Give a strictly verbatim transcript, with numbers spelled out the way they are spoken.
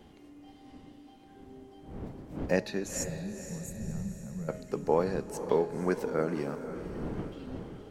At his side was the young Arab the boy had spoken with earlier.